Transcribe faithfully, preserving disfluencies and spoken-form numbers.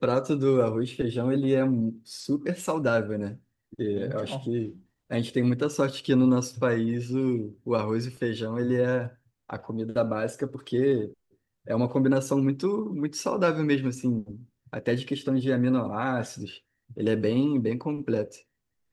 prato do arroz e feijão, ele é mu- super saudável, né? E eu Muito acho bom. que a gente tem muita sorte que no nosso país o, o arroz e o feijão, ele é a comida básica, porque é uma combinação muito, muito saudável mesmo, assim, até de questão de aminoácidos, ele é bem, bem completo.